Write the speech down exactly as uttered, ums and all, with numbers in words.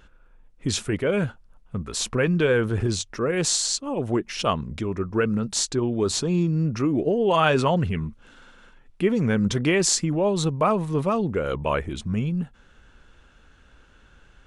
His figure, and the splendour of his dress, of which some gilded remnants still were seen, drew all eyes on him, giving them to guess he was above the vulgar by his mien.